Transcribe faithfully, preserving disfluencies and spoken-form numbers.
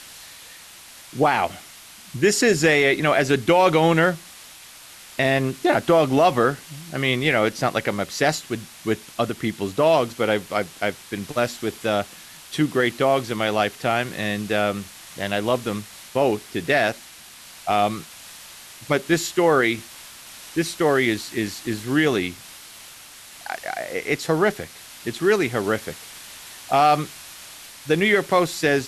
Wow. This is a, you know, as a dog owner and, yeah, dog lover, I mean, you know, it's not like I'm obsessed with, with other people's dogs, but I've, I've, I've been blessed with uh, two great dogs in my lifetime, and um, and I love them both to death. Um, but this story, this story is, is, is really, it's horrific. It's really horrific. Um, the New York Post says